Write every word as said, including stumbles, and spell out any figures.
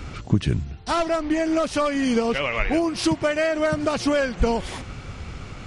Escuchen. Abran bien los oídos. Un superhéroe anda suelto.